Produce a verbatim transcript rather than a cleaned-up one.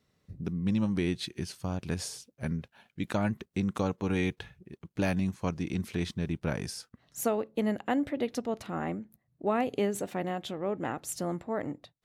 the minimum wage is far less, and we can't incorporate planning for the inflationary price. So in an unpredictable time, why is a financial roadmap still important?